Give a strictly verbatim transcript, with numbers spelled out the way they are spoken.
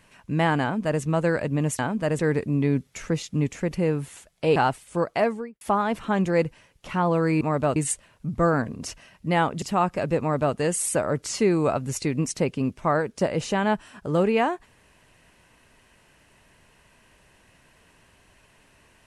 Manna, that is mother administered, that is nutri- nutritive aid for every five hundred calories more about these burned. Now, to talk a bit more about this are two of the students taking part. Uh, Ishana Lodia.